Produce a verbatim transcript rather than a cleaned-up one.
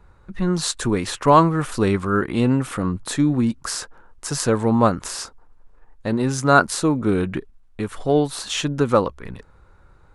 ripens to a stronger flavor in from two weeks to several months, and is not so good if holes should develop in it.